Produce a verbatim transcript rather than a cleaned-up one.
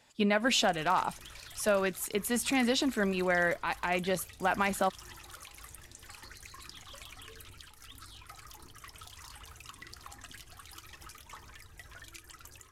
you never shut it off. So it's it's this transition for me where I, I just let myself.